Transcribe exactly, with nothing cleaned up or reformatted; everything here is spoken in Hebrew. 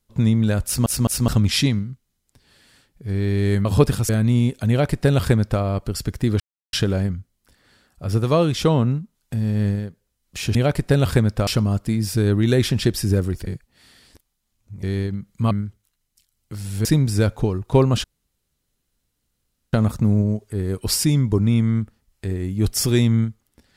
נותנים לעצמם חמישים. מערכות יחסים, אני, אני רק אתן לכם את הפרספקטיבה שלהם. אז הדבר הראשון, שאני רק אתן לכם את השמעתי, זה relationships is everything. ועושים זה הכל. כל מה שאנחנו עושים, בונים, יוצרים,